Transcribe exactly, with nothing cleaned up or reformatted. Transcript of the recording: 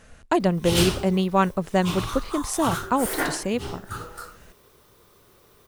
I don't believe any one of them would put himself out to save her.